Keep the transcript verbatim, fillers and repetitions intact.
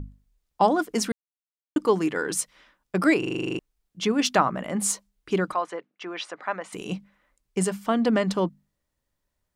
All of Israel's political leaders agree Jewish dominance, Peter calls it Jewish supremacy, is a fundamental